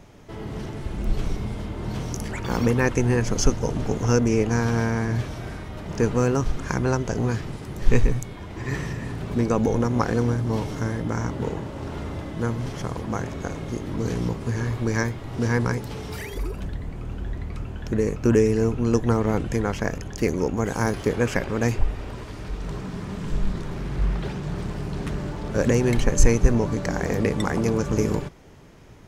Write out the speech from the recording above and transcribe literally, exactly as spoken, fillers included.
À, bên này tình hình sản xuất cũng cũng hơi bị là tuyệt vời luôn, hai mươi lăm tấn này. Mình có bốn năm máy luôn mà, một hai ba bốn năm sáu bảy tám chín mười một mười hai mười hai mười hai máy. Tôi để tôi để lúc, lúc nào rảnh thì nó sẽ chuyển gốm vào à, chuyển đất sét vào đây. Ở đây mình sẽ xây thêm một cái cái để máy nhân vật liệu